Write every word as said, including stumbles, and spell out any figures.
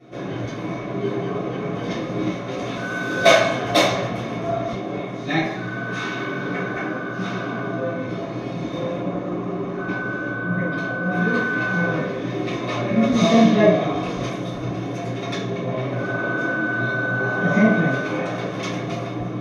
Next. The same place.